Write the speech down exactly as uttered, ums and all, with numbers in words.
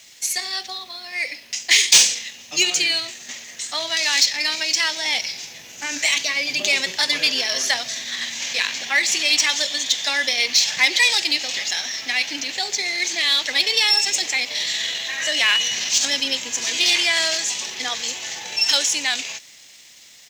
Sup, Walmart? You too. Oh my gosh, I got my tablet. I'm back at it again with other videos. So, yeah, the R C A tablet was garbage. I'm trying like a new filter, so now I can do filters now for my videos. I'm so excited. So yeah, I'm gonna be making some more videos, and I'll be posting them